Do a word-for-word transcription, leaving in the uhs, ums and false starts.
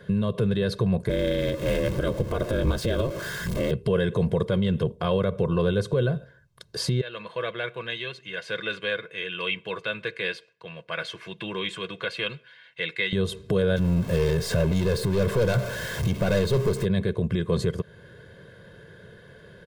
no tendrías como que eh, preocuparte demasiado eh, por el comportamiento. Ahora, por lo de la escuela, sí, a lo mejor hablar con ellos y hacerles ver eh, lo importante que es como para su futuro y su educación, el que ellos puedan eh, salir a estudiar fuera, y para eso pues tienen que cumplir con ciertos